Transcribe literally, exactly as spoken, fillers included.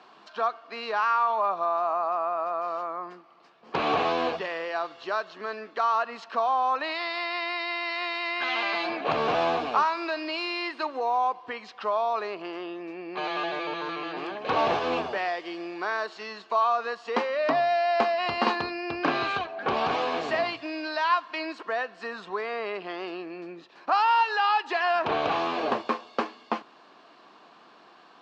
Struck the hour, day of judgment, God is calling. Underneath the war pigs crawling, begging mercies for the sins. Satan laughing spreads his wings. Oh Lord, yeah.